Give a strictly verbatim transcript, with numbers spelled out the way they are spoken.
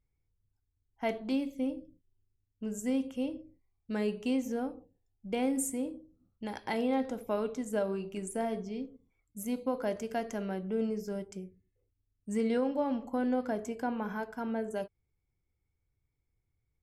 hadithi, muziki, maigizo, densi na aina tofauti za uigizaji zipo katika tamaduni zote. Ziliungwa mkono katika mahakama za